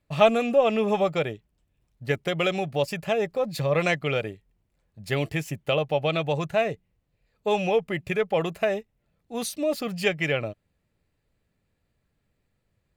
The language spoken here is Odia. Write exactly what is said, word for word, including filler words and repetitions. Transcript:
ଆନନ୍ଦ ଅନୁଭବ କରେ, ଯେତେବେଳେ ମୁଁ ବସିଥାଏ ଏକ ଝରଣା କୂଳରେ, ଯେଉଁଠି ଶୀତଳ ପବନ ବହୁଥାଏ ଓ ମୋ ପିଠିରେ ପଡ଼ୁଥାଏ ଉଷ୍ମ ସୂର୍ଯ୍ୟକିରଣ।